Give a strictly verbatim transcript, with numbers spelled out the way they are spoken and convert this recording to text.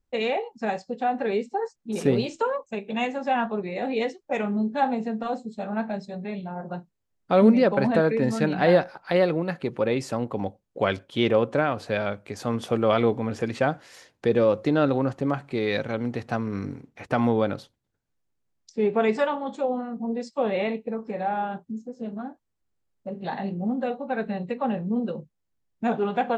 Sí, o sea, he escuchado entrevistas y lo he Sí. visto, sé quién es, o sea, por videos y eso, pero nunca me he sentado a escuchar una canción de él, la verdad. Algún Ni día cómo es prestar el ritmo atención. ni Hay, nada. hay algunas que por ahí son como cualquier otra, o sea, que son solo algo comercial y ya, pero tiene algunos temas que realmente están, están muy buenos. Sí, por ahí sonó mucho un, un disco de él, creo que era, ¿cómo es que se llama? El, pla- el mundo, algo que referente con el mundo. No, tú no te acuerdas